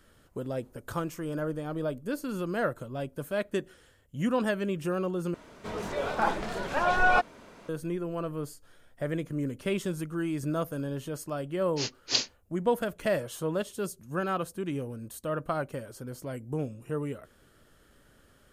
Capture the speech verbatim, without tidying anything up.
with like the country and everything. I'll be like, this is America. Like the fact that you don't have any journalism. There's neither one of us have any communications degrees, nothing. And it's just like, yo, we both have cash. So let's just rent out a studio and start a podcast. And it's like, boom, here we are.